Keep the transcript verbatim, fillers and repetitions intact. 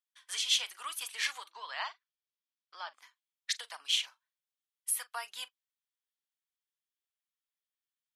защищать грудь, если живот голый, а? Ладно, что там еще? Сапоги...